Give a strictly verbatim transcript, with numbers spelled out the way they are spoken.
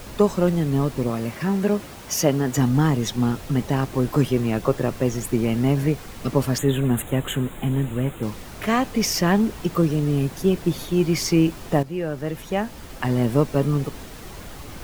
οκτώ χρόνια νεότερο Αλεχάνδρο, σε ένα τζαμάρισμα μετά από οικογενειακό τραπέζι στη Γενέβη, αποφασίζουν να φτιάξουν ένα ντουέτο. Κάτι σαν οικογενειακή επιχείρηση τα δύο αδέρφια, αλλά εδώ παίρνουν το